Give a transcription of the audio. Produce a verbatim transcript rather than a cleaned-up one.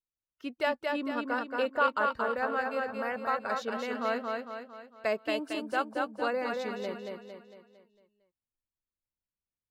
कित्याक की म्हाका एका आठवड्या मागीर मेळपाक आशिल्लें हय, पॅकींग सुद्दां खूब बरें आशिल्लें.